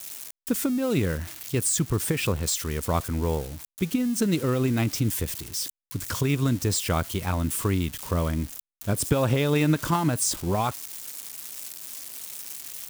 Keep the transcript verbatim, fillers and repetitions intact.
The familiar, yet superficial history of rock and roll begins in the early nineteen fifties, with Cleveland disc jockey Alan Freed crowing, "That's Bill Haley and the Comets, rock."